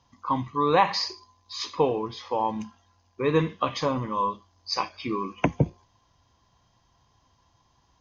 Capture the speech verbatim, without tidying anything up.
Complex spores form within a terminal saccule.